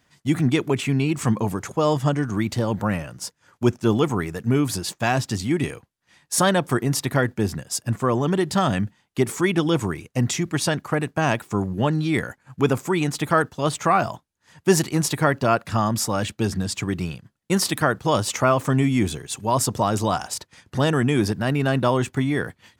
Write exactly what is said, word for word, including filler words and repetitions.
You can get what you need from over twelve hundred retail brands, with delivery that moves as fast as you do. Sign up for Instacart Business, and for a limited time, get free delivery and two percent credit back for one year with a free Instacart Plus trial. Visit instacart.com slash business to redeem. Instacart Plus trial for new users while supplies last. Plan renews at ninety-nine dollars per year.